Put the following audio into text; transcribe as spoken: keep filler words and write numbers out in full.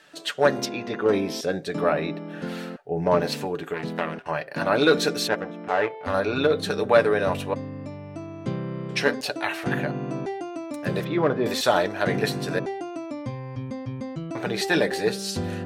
twenty degrees centigrade or minus four degrees Fahrenheit. And I looked at the severance pay and I looked at the weather in Ottawa. Trip to Africa. And if you want to do the same, having listened to this, the company still exists.